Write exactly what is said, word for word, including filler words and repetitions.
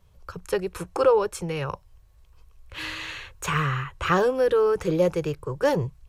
갑자기 부끄러워지네요. 자, 다음으로 들려드릴 곡은